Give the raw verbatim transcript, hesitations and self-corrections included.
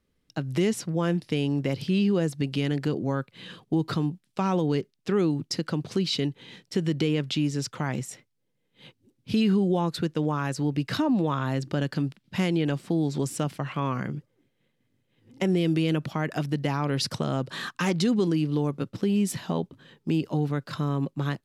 of this one thing, that he who has begun a good work will come follow it through to completion to the day of Jesus Christ. He who walks with the wise will become wise, but a companion of fools will suffer harm. And then being a part of the Doubters Club. I do believe, Lord, but please help me overcome my